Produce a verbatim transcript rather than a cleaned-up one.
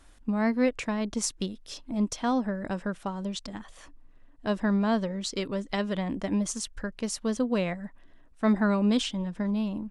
Margaret tried to speak and tell her of her father's death. Of her mother's, it was evident that Missus Purkis was aware, from her omission of her name.